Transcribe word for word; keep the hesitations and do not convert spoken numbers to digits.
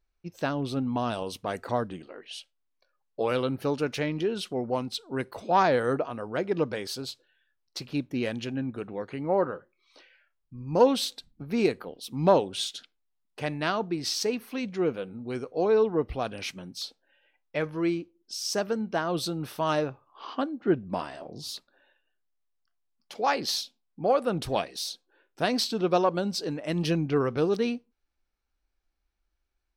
thousand miles by car dealers. Oil and filter changes were once required on a regular basis to keep the engine in good working order. Most vehicles, most, can now be safely driven with oil replenishments every seven thousand five hundred miles, twice, more than twice, thanks to developments in engine durability